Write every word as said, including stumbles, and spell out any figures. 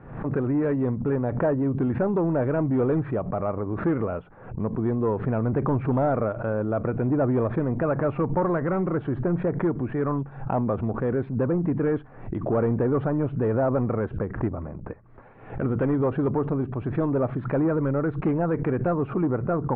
durante el día y en plena calle, utilizando una gran violencia para reducirlas, no pudiendo finalmente consumar eh, la pretendida violación en cada caso por la gran resistencia que opusieron ambas mujeres de veintitrés y cuarenta y dos años de edad respectivamente. El detenido ha sido puesto a disposición de la Fiscalía de Menores, quien ha decretado su libertad con